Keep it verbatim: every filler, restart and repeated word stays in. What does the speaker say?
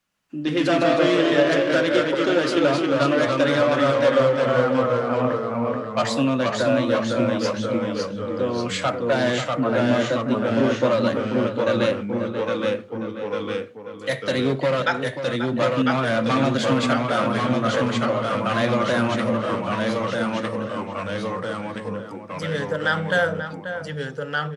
দেখি জানুয়ারি এক তারিখে করতে যাচ্ছিলাম, জানুয়ারি এক তারিখে আমার আমার পার্সোনাল একটা অপশন তো সাতটায় মানে নয়টার দিকে করা যায়, তাহলে এক তারিখেও করা এক তারিখেও বারো না হয় বাংলাদেশ সময় সাতটা, বাংলাদেশ সময় সাতটা মানে এগারোটায় আমার মানে এগারোটায় আমার মানে এগারোটায় আমার নামটা নামটা জি ভাই তোর নাম